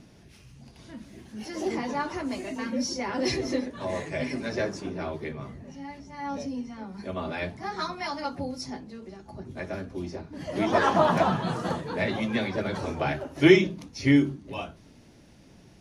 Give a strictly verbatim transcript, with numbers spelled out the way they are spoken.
就是还是要看每个当下的。OK， 那现在亲一下 OK 吗？现在现在要亲一下吗？要吗？来。可是好像没有那个铺陈，就比较困难。来，当然铺一下，铺一下，来酝酿一下那个旁白。Three, two, one。